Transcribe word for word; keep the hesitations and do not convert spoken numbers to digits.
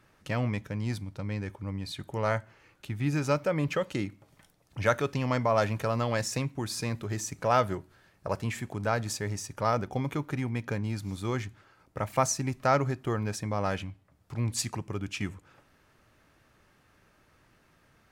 que é um mecanismo também da economia circular, que visa exatamente, ok, já que eu tenho uma embalagem que ela não é cem por cento reciclável, ela tem dificuldade de ser reciclada, como que eu crio mecanismos hoje para facilitar o retorno dessa embalagem para um ciclo produtivo?